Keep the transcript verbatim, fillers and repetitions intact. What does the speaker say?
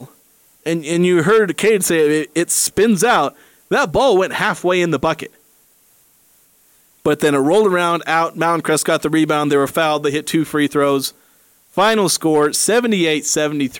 and and you heard Cade say it, it spins out, that ball went halfway in the bucket. But then it rolled around, out, Mountain Crest got the rebound, they were fouled, they hit two free throws. Final score, seventy-eight seventy-three.